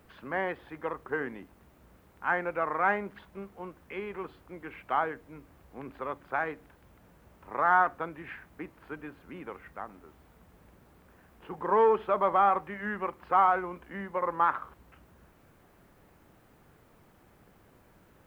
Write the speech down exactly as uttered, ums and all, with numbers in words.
mäßiger König, einer der reinsten und edelsten Gestalten unserer Zeit, trat an die Spitze des Widerstandes. Zu groß aber war die Überzahl und Übermacht